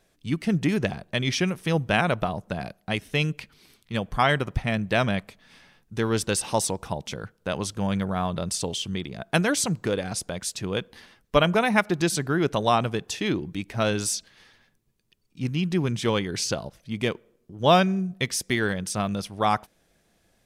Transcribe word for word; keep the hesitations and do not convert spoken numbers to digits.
You can do that, and you shouldn't feel bad about that. I think, you know, prior to the pandemic, there was this hustle culture that was going around on social media. And there's some good aspects to it, but I'm going to have to disagree with a lot of it too, because you need to enjoy yourself. You get one experience on this rock